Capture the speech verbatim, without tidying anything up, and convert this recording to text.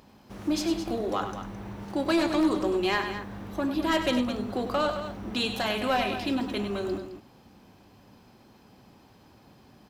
ไม่ใช่กูอ่ะกูก็ยังต้องอยู่ตรงเนี้ยคนที่ได้เป็นมึงกูก็ดีใจด้วยที่มันเป็นมึง